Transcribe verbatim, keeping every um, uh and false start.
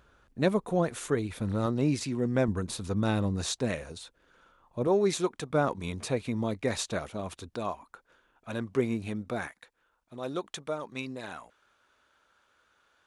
Never quite free from an uneasy remembrance of the man on the stairs, I'd always looked about me in taking my guest out after dark, and in bringing him back, and I looked about me now.